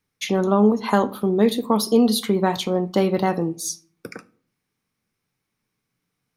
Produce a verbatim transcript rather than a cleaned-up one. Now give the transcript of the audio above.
along with help from motocross industry veteran David Evans.